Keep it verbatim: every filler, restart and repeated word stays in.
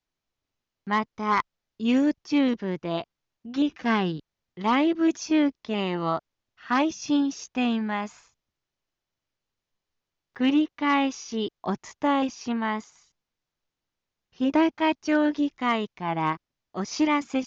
また、YouTube で議会ライブ中継を配信しています。繰り返しお伝えします。日高町議会からお知らせ